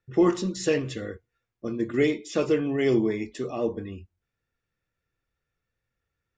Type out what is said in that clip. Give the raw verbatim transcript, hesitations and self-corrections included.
Important centre on the Great Southern Railway to Albany.